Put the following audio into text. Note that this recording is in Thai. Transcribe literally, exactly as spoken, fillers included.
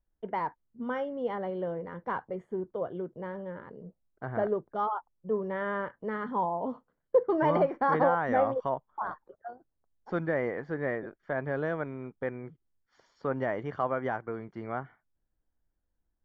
แบบไม่มีอะไรเลยนะกะไปซื้อตั๋วหลุดหน้างานอ่ะฮะสรุปก็ดูหน้าหน้าหอ เอ ไม่อได้เข้าไม่ได้เหรไม่มีอเขาฝายส่วนใหญ่ส่วนใหญ่แฟนเทเลอร์มันเป็นส่วนใหญ่ที่เขาแบบอยากดูจริงๆวะ